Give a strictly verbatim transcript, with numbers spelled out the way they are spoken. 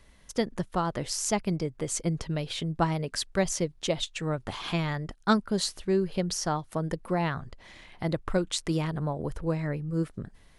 The father seconded this intimation by an expressive gesture of the hand. Uncas threw himself on the ground and approached the animal with wary movement.